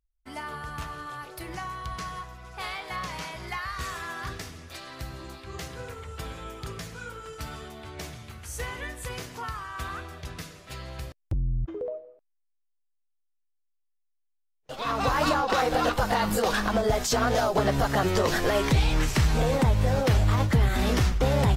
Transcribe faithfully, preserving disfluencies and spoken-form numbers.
Why y'all worry about the fuck I do? I'ma let y'all know when the fuck I'm through. Like, they like the way I grind. They like